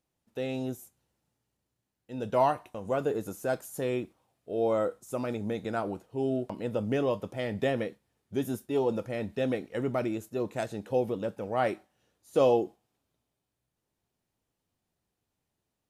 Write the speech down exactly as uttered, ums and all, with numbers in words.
things in the dark, whether it's a sex tape or somebody making out with who in the middle of the pandemic. This is still in the pandemic. Everybody is still catching COVID left and right. So